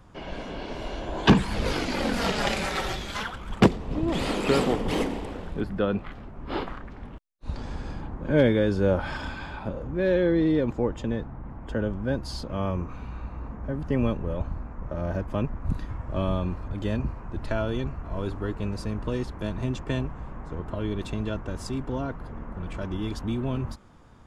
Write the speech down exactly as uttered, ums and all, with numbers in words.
Careful. It's done. Alright guys, uh, very unfortunate turn of events. Um, everything went well. I uh, had fun. Um, again, the Italian, always breaking the same place, bent hinge pin. So we're probably going to change out that C block. I'm going to try the E X B one.